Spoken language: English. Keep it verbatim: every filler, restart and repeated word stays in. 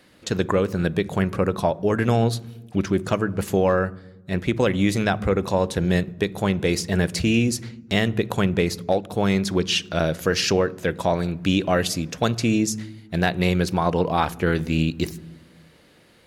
to the growth in the Bitcoin protocol ordinals, which we've covered before. And people are using that protocol to mint Bitcoin-based N F Ts and Bitcoin-based altcoins, which uh, for short, they're calling B R C twenties. And that name is modeled after the